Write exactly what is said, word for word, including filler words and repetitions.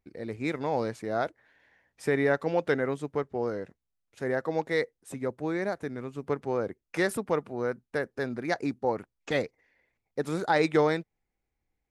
elegir, ¿no? O desear, sería como tener un superpoder. Sería como que si yo pudiera tener un superpoder, ¿qué superpoder te- tendría y por qué? Entonces ahí yo